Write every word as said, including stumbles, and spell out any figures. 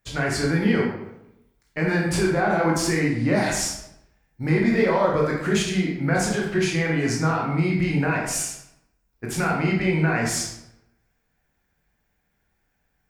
nicer than you. And then to that I would say, yes, maybe they are, but the Christi- message of Christianity is not me being nice. It's not me being nice.